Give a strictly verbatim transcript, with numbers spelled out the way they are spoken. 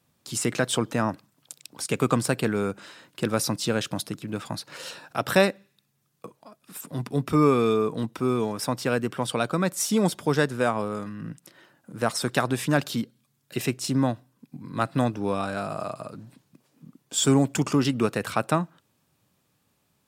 qui s'éclate sur le terrain. Parce qu'il n'y a que comme ça qu'elle, qu'elle va s'en tirer, je pense, cette équipe de France. Après, on, on, peut, on peut s'en tirer des plans sur la comète. Si on se projette vers, euh, vers ce quart de finale qui, effectivement, maintenant doit, euh, selon toute logique, doit être atteint,